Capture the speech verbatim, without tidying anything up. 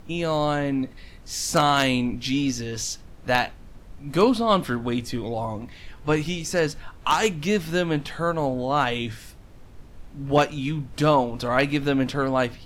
neon sign Jesus that goes on for way too long. But he says, I give them eternal life, what you don't, or I give them eternal life,